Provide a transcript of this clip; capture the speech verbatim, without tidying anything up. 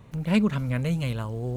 มึงจะให้กูทำงานได้ยังไงเรา